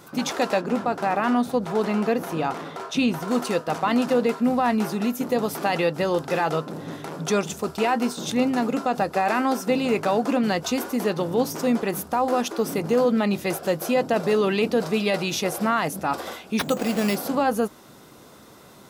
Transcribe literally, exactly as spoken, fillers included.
Политичката група Каранос од Воден Грција, чии звуци од тапаните одекнуваа низ улиците во стариот дел од градот. Ѓорџ Фотијадис, член на групата Каранос, вели дека огромна чест и задоволство им представува што се дел од манифестацијата Бело лето две илјади и шеснаесета и што придонесува за